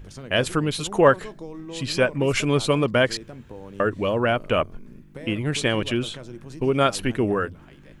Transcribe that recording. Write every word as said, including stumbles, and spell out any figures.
As for Missus Quark, she sat motionless on the back seat, well wrapped up, eating her sandwiches, but would not speak a word.